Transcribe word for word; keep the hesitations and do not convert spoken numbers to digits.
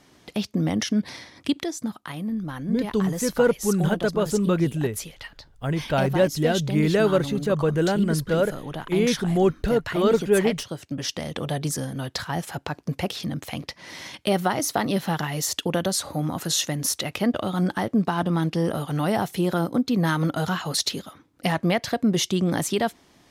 Echten Menschen gibt es noch einen Mann, der alles weiß, ohne dass man es ihm je erzählt hat. आणि कायद्यातल्या गेल्या वर्षीच्या बदलांनंतर एक मोठं कर credit Zeitschriften bestellt oder diese neutral verpackten Päckchen empfängt. Er weiß, wann ihr verreist oder das Homeoffice schwänzt. Er kennt euren alten Bademantel, eure neue Affäre und die Namen eurer Haustiere. Er hat mehr Treppen bestiegen als jeder